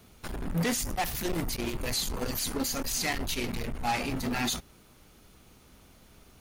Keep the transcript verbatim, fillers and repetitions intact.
This affinity was, was substantiated by international